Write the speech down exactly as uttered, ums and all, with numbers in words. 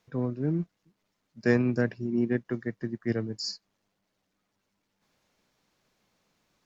I told him then that he needed to get to the Pyramids.